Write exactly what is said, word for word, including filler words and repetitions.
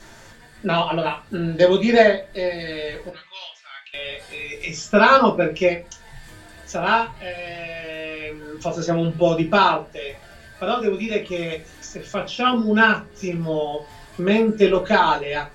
No, allora, mh, devo dire eh, una cosa che è, è strano perché sarà, eh, forse siamo un po' di parte, però devo dire che se facciamo un attimo mente locale a